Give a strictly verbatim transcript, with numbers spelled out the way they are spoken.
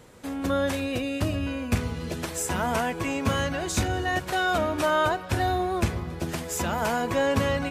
సాటి మనుషులతో మాత్రం సాగనని